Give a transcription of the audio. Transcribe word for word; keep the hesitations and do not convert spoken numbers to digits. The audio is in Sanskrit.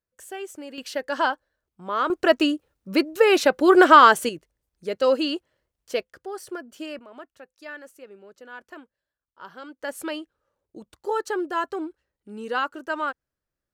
एक्सैस् निरीक्षकः मां प्रति विद्वेषपूर्णः आसीत् यतो हि चेक्पोस्ट् मध्ये मम ट्रक्यानस्य विमोचनार्थम् अहं तस्मै उत्कोचं दातुं निराकृतवान्।